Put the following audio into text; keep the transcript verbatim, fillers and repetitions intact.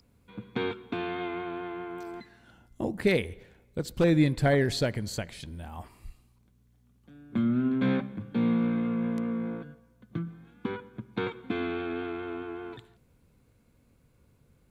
Okay, let's play the entire second section now.